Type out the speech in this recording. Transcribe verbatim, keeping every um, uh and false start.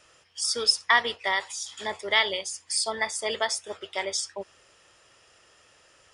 Sus hábitats naturales son las selvas tropicales húmedas.